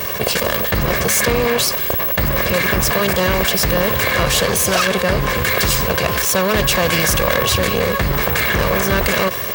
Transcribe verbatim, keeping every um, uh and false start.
which you want to come up the stairs. Okay, everything's going down, which is good. Oh shit, this is not the way to go. Okay, so I want to try these doors right here. That one's not gonna open.